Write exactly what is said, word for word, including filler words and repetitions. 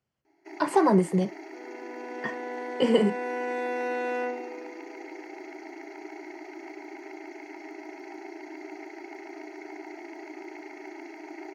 あ、そうなんですね。あ。